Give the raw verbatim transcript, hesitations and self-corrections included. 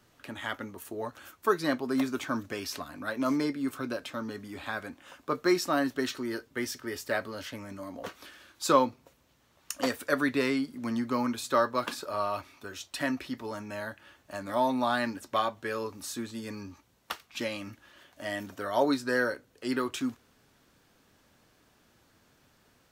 can happen before. For example, they use the term baseline, right? Now, maybe you've heard that term, maybe you haven't, but baseline is basically basically establishing the normal. So if every day when you go into Starbucks, uh, there's ten people in there, and they're all in line, it's Bob, Bill, and Susie, and Jane, and they're always there at eight oh two